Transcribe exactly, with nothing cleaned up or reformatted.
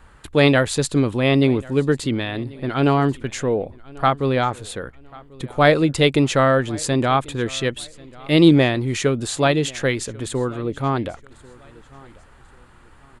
Explained our system of landing with Liberty men, an unarmed patrol, properly officered, to quietly take in charge and send off to their ships any men who showed the slightest trace of disorderly conduct.